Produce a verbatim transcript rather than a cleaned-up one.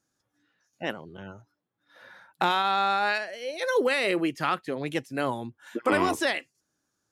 I don't know. Uh, in a way, we talk to him, we get to know him. But I will say,